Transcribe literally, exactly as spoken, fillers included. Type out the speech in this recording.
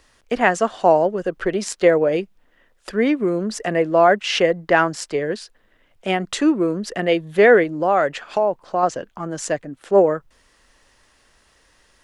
It has a hall with a pretty stairway, three rooms and a large shed downstairs, and two rooms and a very large hall closet on the second floor.